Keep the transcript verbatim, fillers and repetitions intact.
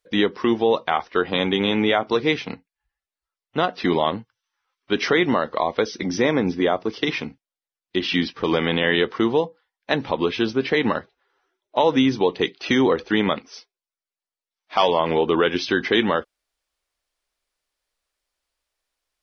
the approval after handing in the application. Not too long, the Trademark Office examines the application, issues preliminary approval, and publishes the trademark. All these will take two or three months. How long will the registered trademark